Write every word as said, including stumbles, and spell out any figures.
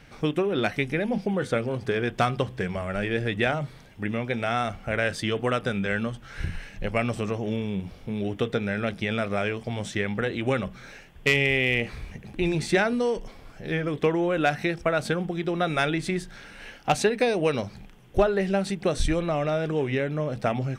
Doctor Velázquez, queremos conversar con ustedes de tantos temas, ¿verdad? Y desde ya, primero que nada, agradecido por atendernos. Es para nosotros un, un gusto tenerlo aquí en la radio, como siempre. Y bueno, eh, iniciando, eh, doctor Hugo Velázquez, para hacer un poquito un análisis acerca de, bueno, cuál es la situación ahora del gobierno. Estamos